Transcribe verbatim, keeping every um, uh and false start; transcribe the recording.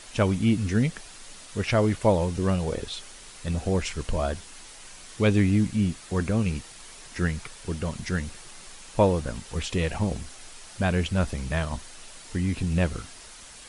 Shall we eat and drink, or shall we follow the runaways? And the horse replied, Whether you eat or don't eat, drink or don't drink, follow them or stay at home, matters nothing now, for you can never